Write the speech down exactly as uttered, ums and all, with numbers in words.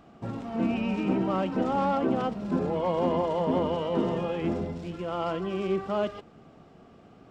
Ты моя огонь, я не хочу.